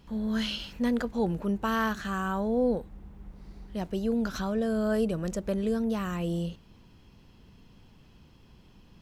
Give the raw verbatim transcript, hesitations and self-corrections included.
โอ้ยนั่นก็ผมคุณป้าเขาอย่าไปยุ่งกับเขาเลยเดี๋ยวมันจะเป็นเรื่องใหญ่